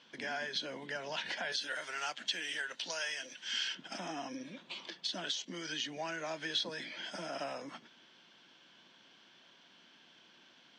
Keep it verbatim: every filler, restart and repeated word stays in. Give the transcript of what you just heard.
The guys, uh, we got a lot of guys that are having an opportunity here to play, and um, it's not as smooth as you want it, obviously. Uh,